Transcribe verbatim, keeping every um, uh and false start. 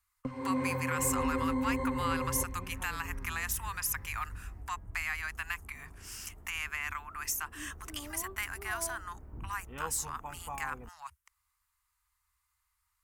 papin virassa olevalle, vaikka maailmassa toki tällä hetkellä ja Suomessakin on pappeja, joita näkyy T V-ruuduissa. Mutta ihmiset ei oikein osannut laittaa sua mihinkään muottiin.